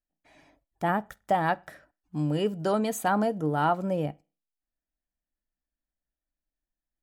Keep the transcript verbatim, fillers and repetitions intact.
Так-так, мы в доме самые главные.